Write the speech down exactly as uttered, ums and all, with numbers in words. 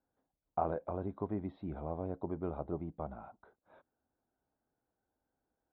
Ale Alrikovi visí hlava, jako by byl hadrový panák.